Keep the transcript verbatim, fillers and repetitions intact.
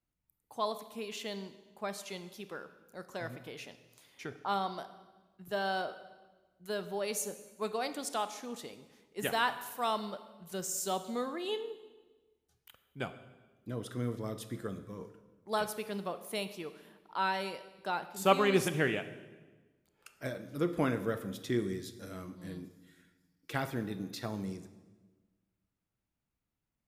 qualification question keeper or clarification. Mm-hmm. Sure. Um, the the voice, we're going to start shooting. Is yeah. that from the submarine? No. No, it's coming over the loudspeaker on the boat. Loudspeaker on the boat. Thank you. I got confused. Submarine isn't here yet. Uh, another point of reference too is, um, mm-hmm. and Catherine didn't tell me